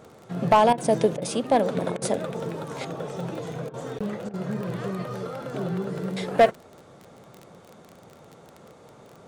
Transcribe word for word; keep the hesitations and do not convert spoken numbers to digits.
बाला चतुर्दशी पर्व मनाउँछन्।